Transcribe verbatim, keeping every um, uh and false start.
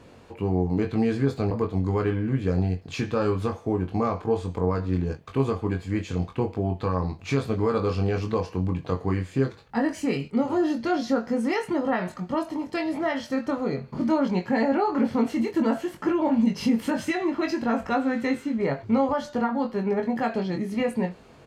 Это мне известно, об этом говорили люди, они читают, заходят, мы опросы проводили, кто заходит вечером, кто по утрам. Честно говоря, даже не ожидал, что будет такой эффект. Алексей, ну вы же тоже человек известный в Раменском, просто никто не знает, что это вы. Художник, аэрограф, он сидит у нас и скромничает, совсем не хочет рассказывать о себе. Но ваша работа наверняка тоже известны.